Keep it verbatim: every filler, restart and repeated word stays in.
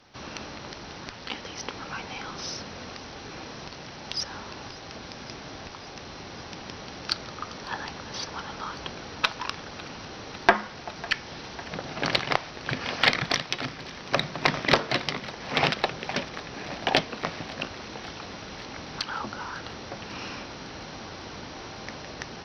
At least for my nails. So I like this one a lot. Oh God.